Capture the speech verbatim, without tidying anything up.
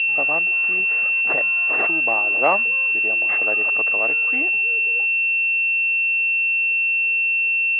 davanti c'è Tsubasa, vediamo se la riesco a trovare qui.